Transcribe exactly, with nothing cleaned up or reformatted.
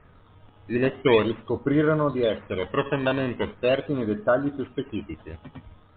I lettori scoprirono di essere profondamente esperti nei dettagli più specifici.